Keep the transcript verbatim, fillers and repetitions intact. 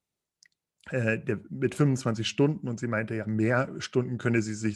äh, der, mit fünfundzwanzig Stunden und sie meinte, ja, mehr Stunden könne sie sich